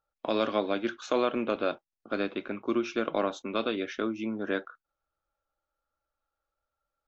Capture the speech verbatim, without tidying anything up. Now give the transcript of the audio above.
Аларга лагерь кысаларында да, гадәти көн күрүчеләр арасында да яшәү җиңелрәк.